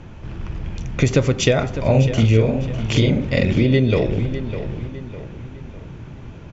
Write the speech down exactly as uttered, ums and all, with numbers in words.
Christopher Chia, Ong Ji-jo, Kim, and Willin Low.